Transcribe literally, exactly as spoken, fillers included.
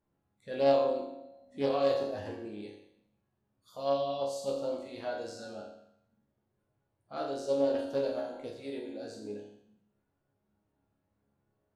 كلام في غاية الأهمية، خاصة في هذا الزمان. هذا الزمان اختلف عن كثير من الأزمنة.